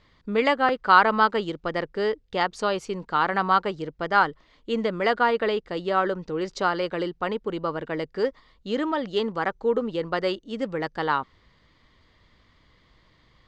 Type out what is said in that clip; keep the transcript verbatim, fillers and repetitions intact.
மிளகாய் காரமாக இருப்பதற்கு கேப்சாய்சின் காரணமாக இருப்பதால், இந்த மிளகாய்களைக் கையாளும் தொழிற்சாலைகளில் பணிபுரிபவர்களுக்கு இருமல் ஏன் வரக்கூடும் என்பதை இது விளக்கலாம்.